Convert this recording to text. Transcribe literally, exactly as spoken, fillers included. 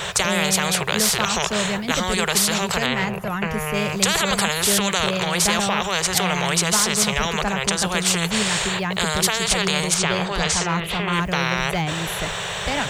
家人相处的时候，然后有的时候可能嗯，就是他们可能说了某一些话，或者是做了某一些事情，然后我们可能就是会去嗯，算是去联想，或者是去把